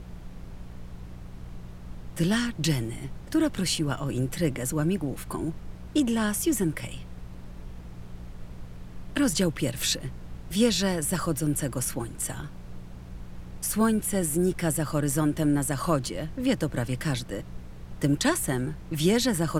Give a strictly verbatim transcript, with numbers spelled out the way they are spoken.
Dla Jenny, która prosiła o intrygę z łamigłówką, i dla Susan Kay. Rozdział pierwszy. Wieże zachodzącego słońca. Słońce znika za horyzontem na zachodzie, wie to prawie każdy. Tymczasem wieże zachodzącego